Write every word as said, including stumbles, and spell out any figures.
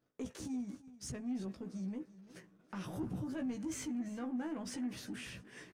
et qui s'amuse, entre guillemets, à reprogrammer des cellules normales en cellules souches.